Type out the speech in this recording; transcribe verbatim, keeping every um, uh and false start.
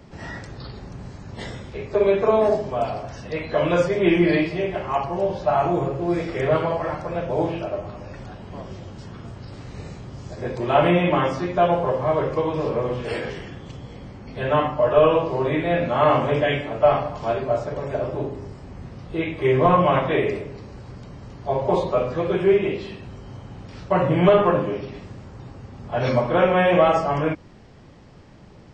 એક તો મિત્રો એક કમનસીબી એવી રહી છે કે આપણું સારું હતું એ કહેવામાં પણ આપણને બહુ શરમ આવે. એટલે ગુલામીની માનસિકતાનો પ્રભાવ એટલો બધો રહ્યો છે. એના પડરો તોડીને ના અમે કંઈક હતા, મારી પાસે પણ હતું, એ કહેવા માટે ઓફકોર્સ તથ્યો તો જોઈએ જ, પણ હિંમત પણ જોઈએ. અને મકરંદભાઈની વાત સાંભળી